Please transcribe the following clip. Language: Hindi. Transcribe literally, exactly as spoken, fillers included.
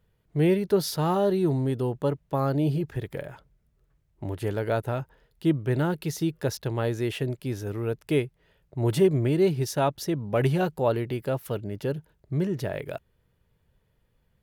मेरी तो सारी उम्मीदों पर पानी ही फिर गया। मुझे लगा था कि बिना किसी कस्टमाइज़ेशन की ज़रूरत के मुझे मेरे हिसाब से बढ़िया क्वालिटी का फ़र्नीचर मिल जाएगा।